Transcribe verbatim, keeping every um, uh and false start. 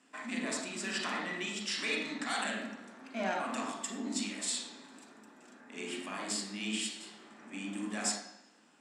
mir, dass diese Steine nicht schweben können. Ja. Und doch tun sie es. Ich weiß nicht, wie du das